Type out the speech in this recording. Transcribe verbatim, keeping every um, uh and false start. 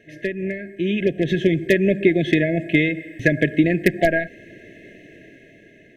externa y los procesos internos que consideramos que sean pertinentes para